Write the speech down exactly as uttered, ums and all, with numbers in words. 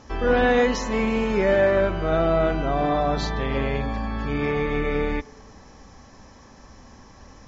Praise the everlasting King.